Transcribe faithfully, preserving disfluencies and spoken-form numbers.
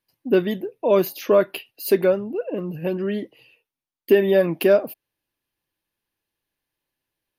David Oistrakh the Second and Henry Temianka